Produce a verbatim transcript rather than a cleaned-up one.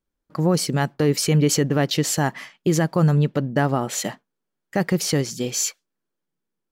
восемь, а то и в семьдесят два часа, и законам не поддавался. Как и все здесь.